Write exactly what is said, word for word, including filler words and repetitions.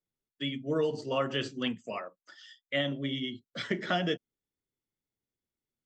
the world's largest link farm. And we kind of